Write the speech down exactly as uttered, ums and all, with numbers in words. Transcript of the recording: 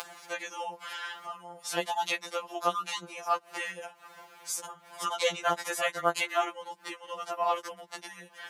だけど、あの、埼玉県で多分他の県にあって、他の県になくて埼玉県にあるものっていうものが多分あると思ってて、